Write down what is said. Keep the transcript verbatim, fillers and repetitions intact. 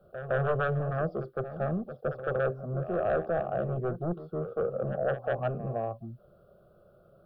Darüber hinaus ist bekannt, dass bereits im Mittelalter einige Gutshöfe im Ort vorhanden waren.